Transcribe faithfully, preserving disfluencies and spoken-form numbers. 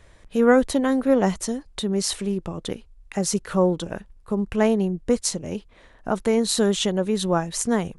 He wrote an angry letter to Miss Fleabody, as he called her, complaining bitterly of the insertion of his wife's name.